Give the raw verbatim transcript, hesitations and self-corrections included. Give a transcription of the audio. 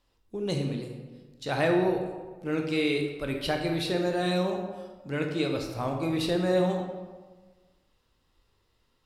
वो नहीं मिले, चाहे वो वृण के परीक्षा के विषय में रहे हों, वृण की अवस्थाओं के विषय में हों,